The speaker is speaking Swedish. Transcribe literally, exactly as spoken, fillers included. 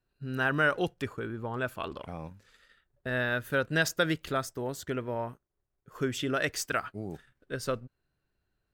närmare åttiosju i vanliga fall då. Ja. Eh, för att nästa viktklass då skulle vara sju kilo extra. Oh. Så att